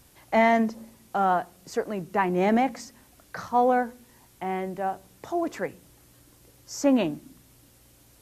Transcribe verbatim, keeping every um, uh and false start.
And uh, certainly dynamics, color, and uh, poetry, singing.